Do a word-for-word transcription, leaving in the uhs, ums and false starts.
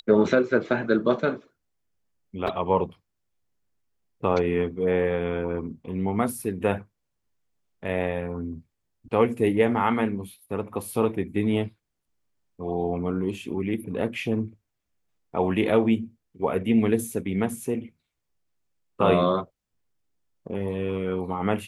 في مسلسل فهد البطل. لا برضه. طيب آه الممثل ده، آه انت قلت ايام عمل مسلسلات كسرت الدنيا، وملوش وليه في الاكشن، او ليه قوي، وقديم ولسه بيمثل. طيب اه. آه وما عملش